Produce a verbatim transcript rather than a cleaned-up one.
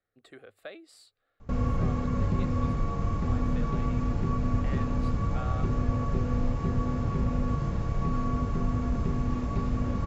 to her face from the hit with my filling, and um,